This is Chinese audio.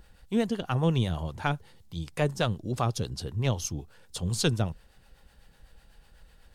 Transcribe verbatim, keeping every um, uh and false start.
因为这个 ammonia 哦，它你肝脏无法转成尿素从肾脏